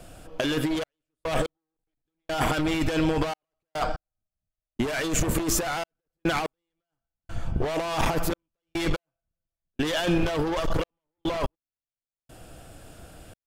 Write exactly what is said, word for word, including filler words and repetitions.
الذي يعيش صاحبه في الدنيا حميدا مباركا، يعيش في سعادة عظيمة وراحة طيبة، لأنه أكرمه الله